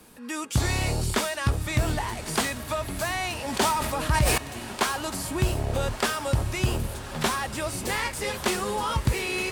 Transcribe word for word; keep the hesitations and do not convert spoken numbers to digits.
Do tricks when I feel like sit for fame, par for hype. I look sweet, but I'm a thief. Hide your snacks if you want peace.